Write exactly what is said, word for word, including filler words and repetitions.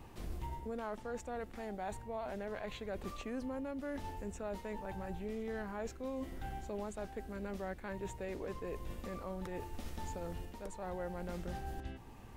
When I first started playing basketball, I never actually got to choose my number until I think like my junior year in high school. So once I picked my number, I kind of just stayed with it and owned it. So that's why I wear my number.